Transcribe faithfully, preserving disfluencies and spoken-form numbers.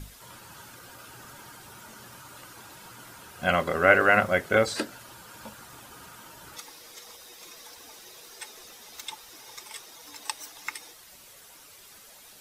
And I'll go right around it like this.